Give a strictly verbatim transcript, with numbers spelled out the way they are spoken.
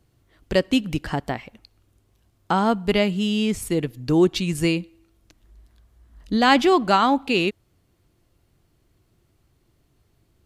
प्रतीक दिखाता है। अब रही सिर्फ दो चीजें। लाजो गांव के